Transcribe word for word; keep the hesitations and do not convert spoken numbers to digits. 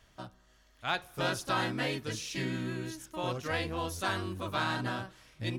At first I made the shoes for dray horse and for vanner, in